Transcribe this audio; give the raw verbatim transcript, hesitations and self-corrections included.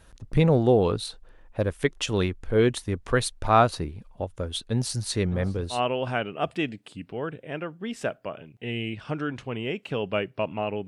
The penal laws had effectually purged the oppressed party of those insincere members. This model had an updated keyboard and a reset button. A one hundred twenty-eight kilobyte model